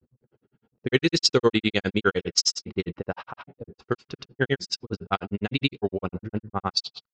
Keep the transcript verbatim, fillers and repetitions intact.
The greatest story on meteorites dated to the first appearance was about ninety or one hundred miles.